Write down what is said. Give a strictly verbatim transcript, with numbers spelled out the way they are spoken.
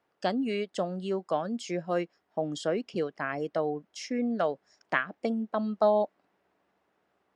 緊與仲要趕住去洪水橋大道村路打乒乓波